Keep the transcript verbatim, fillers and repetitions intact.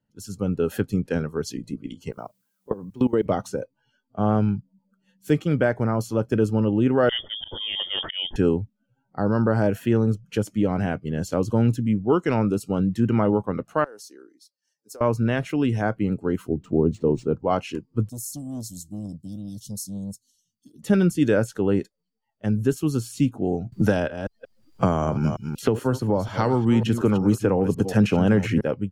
This is when the fifteenth anniversary D V D came out, or Blu-ray box set. Um, thinking back when I was selected as one of the lead writers, too, I remember I had feelings just beyond happiness. I was going to be working on this one due to my work on the prior series. So I was naturally happy and grateful towards those that watched it. But this series was where the beta action scenes tendency to escalate, and this was a sequel that um so first of all, how are we just going to reset all the potential energy that we